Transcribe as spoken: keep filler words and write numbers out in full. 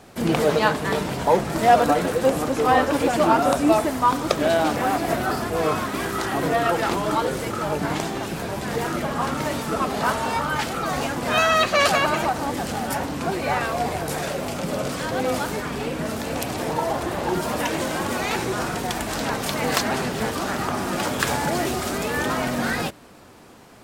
Ja, ja, aber das, das, das war ja so so Art süße Mangos. Ja, ja. Ja, auch alles